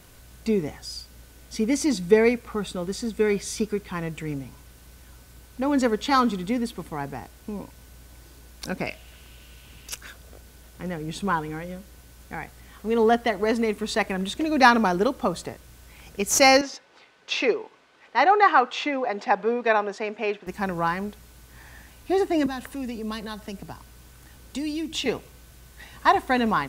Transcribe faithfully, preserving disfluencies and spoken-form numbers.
do this. See, this is very personal. This is very secret kind of dreaming. No one's ever challenged you to do this before, I bet. Hmm. Okay. I know, you're smiling, aren't you? All right. I'm going to let that resonate for a second. I'm just going to go down to my little Post-it. It says chew. Now, I don't know how chew and taboo got on the same page, but they kind of rhymed. Here's the thing about food that you might not think about. Do you chew? I had a friend of mine.